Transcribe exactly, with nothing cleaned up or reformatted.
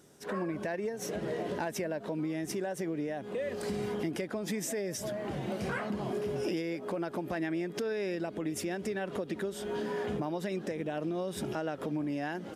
Comunitarias hacia la convivencia y la seguridad. ¿En qué consiste esto? Eh, con acompañamiento de la Policía Antinarcóticos vamos a integrarnos a la comunidad.